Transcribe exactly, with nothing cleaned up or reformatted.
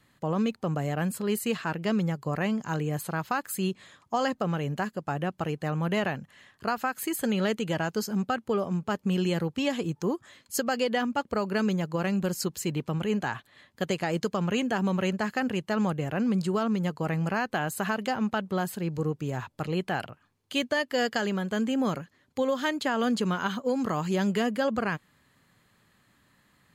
polemik pembayaran selisih harga minyak goreng alias rafaksi oleh pemerintah kepada peritel modern. Rafaksi senilai tiga ratus empat puluh empat miliar rupiah itu sebagai dampak program minyak goreng bersubsidi pemerintah. Ketika itu pemerintah memerintahkan retail modern menjual minyak goreng merata seharga empat belas ribu rupiah per liter. Kita ke Kalimantan Timur. Puluhan calon jemaah umroh yang gagal berangkat